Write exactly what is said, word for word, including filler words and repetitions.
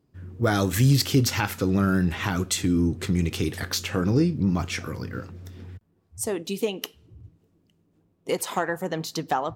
While these kids have to learn how to communicate externally much earlier. So do you think it's harder for them to develop